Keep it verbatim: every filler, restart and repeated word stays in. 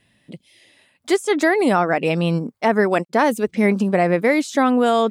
Just a journey already. I mean, everyone does with parenting, but I have a very strong-willed